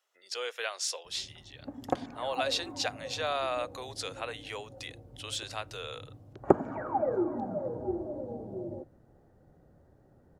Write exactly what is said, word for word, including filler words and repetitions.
你就会非常熟悉这样。然后我来先讲一下鬼武者它的优点，就是它的